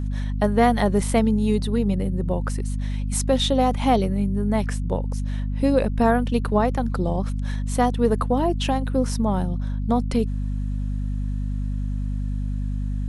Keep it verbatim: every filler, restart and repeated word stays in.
and then at the semi-nude women in the boxes, especially at Helen in the next box, who, apparently quite unclothed, sat with a quiet tranquil smile, not taking